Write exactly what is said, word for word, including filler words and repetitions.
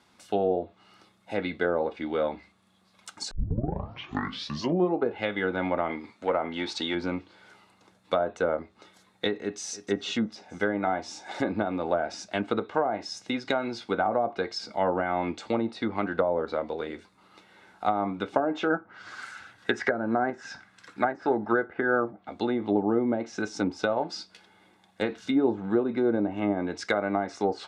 full heavy barrel, if you will. So this is a little bit heavier than what I'm what I'm used to using, but uh, it, it's it shoots very nice nonetheless. And for the price, these guns without optics are around twenty-two hundred dollars, I believe. Um, the furniture, it's got a nice nice little grip here. I believe LaRue makes this themselves. It feels really good in the hand. It's got a nice little